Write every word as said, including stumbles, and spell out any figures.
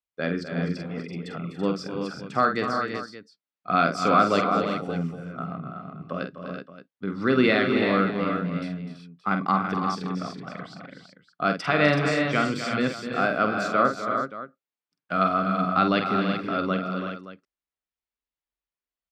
that is going to get a ton of looks and a ton of targets. Uh, so I like all of them, um, but, but, but really Aguilar, and I'm optimistic about Myers. Uh, tight ends, John Smith, I, I would start. Um, I like him. I like. I like.